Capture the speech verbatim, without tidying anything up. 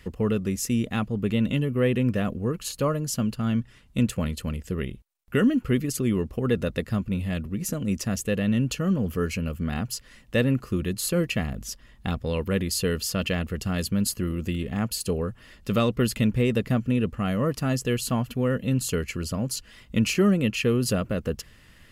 reportedly see Apple begin integrating that work starting sometime in twenty twenty-three. Gurman previously reported that the company had recently tested an internal version of Maps that included search ads. Apple already serves such advertisements through the App Store. Developers can pay the company to prioritize their software in search results, ensuring it shows up at the t-